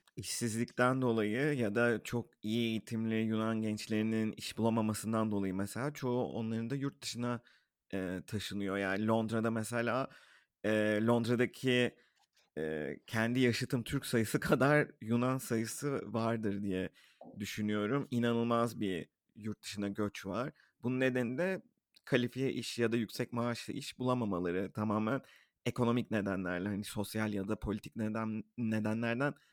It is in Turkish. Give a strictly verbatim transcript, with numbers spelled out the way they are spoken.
İşsizlikten dolayı ya da çok iyi eğitimli Yunan gençlerinin iş bulamamasından dolayı mesela çoğu onların da yurt dışına e, taşınıyor. Yani Londra'da mesela e, Londra'daki e, kendi yaşıtım Türk sayısı kadar Yunan sayısı vardır diye düşünüyorum. İnanılmaz bir yurt dışına göç var. Bunun nedeni de kalifiye iş ya da yüksek maaşlı iş bulamamaları, tamamen ekonomik nedenlerle, hani sosyal ya da politik neden nedenlerden